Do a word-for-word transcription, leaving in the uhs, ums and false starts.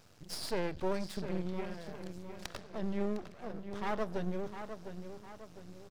It's uh, going to be uh, a new a part of the new part of the new part of the new